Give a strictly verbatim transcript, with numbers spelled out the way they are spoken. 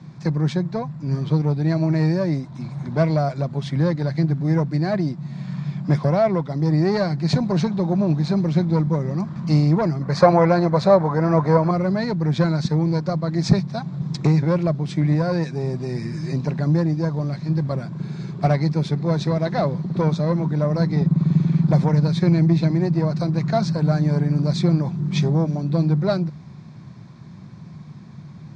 Este proyecto nosotros teníamos una idea y, y ver la, la posibilidad de que la gente pudiera opinar y mejorarlo, cambiar ideas, que sea un proyecto común, que sea un proyecto del pueblo, ¿no? Y bueno, empezamos el año pasado porque no nos quedó más remedio, pero ya en la segunda etapa, que es esta, es ver la posibilidad de, de, de intercambiar ideas con la gente para, para que esto se pueda llevar a cabo. Todos sabemos que la verdad que la forestación en Villa Minetti es bastante escasa, el año de la inundación nos llevó un montón de plantas.